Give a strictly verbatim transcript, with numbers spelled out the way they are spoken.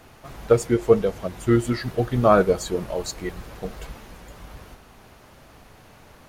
dass wir von der französischen Originalversion ausgehen.